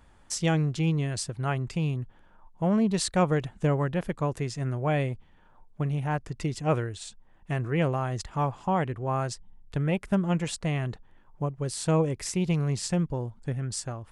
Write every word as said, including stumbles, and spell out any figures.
This young genius of nineteen only discovered there were difficulties in the way when he had to teach others, and realized how hard it was to make them understand what was so exceedingly simple to himself.